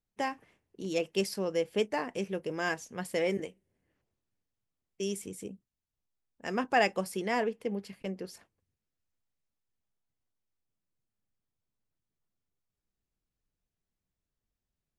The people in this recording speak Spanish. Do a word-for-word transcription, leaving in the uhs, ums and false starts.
y el queso de feta es lo que más, más se vende. Sí, sí, sí. Además para cocinar, ¿viste? Mucha gente usa.